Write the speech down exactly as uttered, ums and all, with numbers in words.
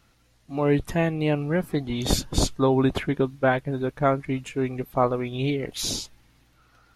Mauritanian refugees slowly trickled back into the country during the following years.